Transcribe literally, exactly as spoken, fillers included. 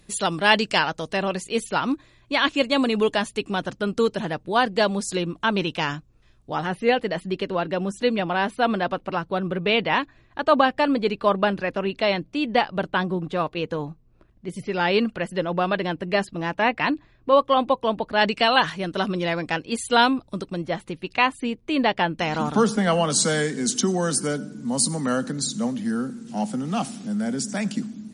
Islam radikal atau teroris Islam yang akhirnya menimbulkan stigma tertentu terhadap warga Muslim Amerika. Walhasil, tidak sedikit warga Muslim yang merasa mendapat perlakuan berbeda atau bahkan menjadi korban retorika yang tidak bertanggung jawab itu. Di sisi lain, Presiden Obama dengan tegas mengatakan bahwa kelompok-kelompok radikal lah yang telah menyelewengkan Islam untuk menjustifikasi tindakan teror. The first thing I want to say is two words that Muslim Americans don't hear often enough, and that is thank you.